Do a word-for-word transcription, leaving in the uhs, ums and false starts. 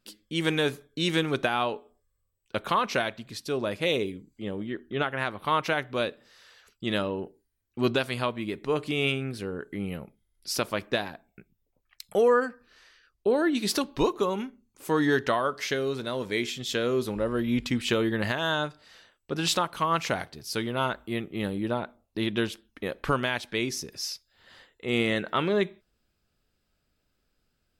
even if even without a contract, you can still like, hey, you know, you're you're not gonna have a contract, but you know, we'll definitely help you get bookings or you know stuff like that. Or or you can still book them for your dark shows and elevation shows and whatever YouTube show you're gonna have, but they're just not contracted. So you're not you, you know you're not there's you know, per match basis. And I'm gonna